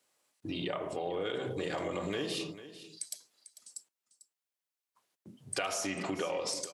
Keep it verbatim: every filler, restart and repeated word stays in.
Jawohl. Nee, haben wir noch nicht. Das sieht gut aus.